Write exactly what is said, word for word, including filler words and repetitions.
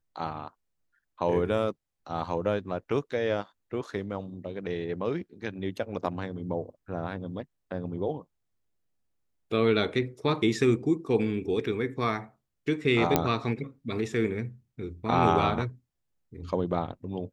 À, hồi Thì đó à, hồi đó là trước cái ờ, trước khi mấy ông ra cái đề mới, cái hình như chắc là tầm hai nghìn mười một là hai nghìn mấy, hai nghìn mười bốn. tôi là cái khóa kỹ sư cuối cùng của trường Bách Khoa, trước khi Bách À Khoa không cấp bằng kỹ sư nữa. Ừ, khóa mười ba đó. à Ừ. không mười ba đúng luôn.